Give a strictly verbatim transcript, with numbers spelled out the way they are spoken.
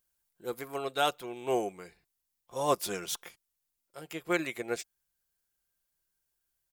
gli avevano dato un nome, Ozersk. Anche quelli che nascevano